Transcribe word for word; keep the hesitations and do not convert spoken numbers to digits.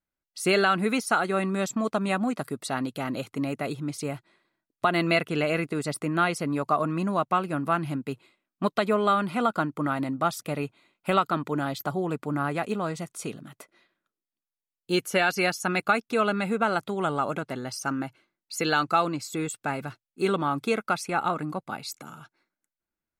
Siellä on hyvissä ajoin myös muutamia muita kypsään ikään ehtineitä ihmisiä. Panen merkille erityisesti naisen, joka on minua paljon vanhempi, mutta jolla on helakanpunainen baskeri, helakanpunaista huulipunaa ja iloiset silmät. Itse asiassa me kaikki olemme hyvällä tuulella odotellessamme, sillä on kaunis syyspäivä, ilma on kirkas ja aurinko paistaa.